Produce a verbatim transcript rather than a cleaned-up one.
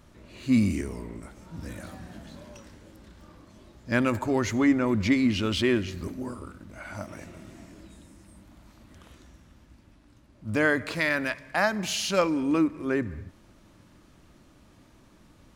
heal them. And of course, we know Jesus is the Word. Hallelujah. There can absolutely